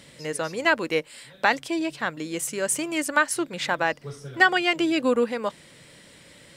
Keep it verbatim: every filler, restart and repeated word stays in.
نظامی نبوده، بلکه یک حمله سیاسی نیز محسوب می شود. نماینده گروه